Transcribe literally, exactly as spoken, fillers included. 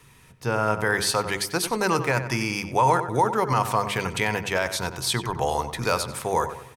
uh, various subjects. This one, they look at the wardrobe malfunction of Janet Jackson at the Super Bowl in two thousand four.